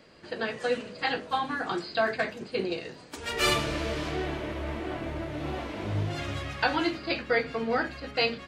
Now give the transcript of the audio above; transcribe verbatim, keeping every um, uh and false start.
Tonight played Lieutenant Palmer on Star Trek Continues. I wanted to take a break from work to thank